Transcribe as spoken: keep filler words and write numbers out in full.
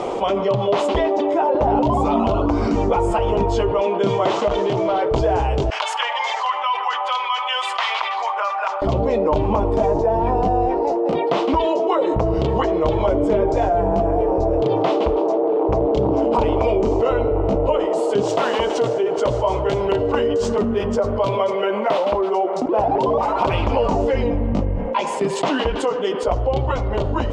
Man, you must get collapsed. Pass a inch around them, I turn in my dad. Skin coulda white and man, your skin coulda black. And we no matter that. No way, we no matter that. I move then, I say straight to the top, and when we preach to the top, and me now look back. I move in, I say straight to the top, and when we reach